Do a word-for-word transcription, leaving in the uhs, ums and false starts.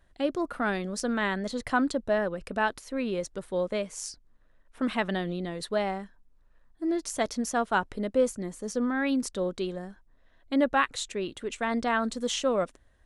Abel Crone was a man that had come to Berwick about three years before this, from heaven only knows where, and had set himself up in a business as a marine store dealer, in a back street which ran down to the shore of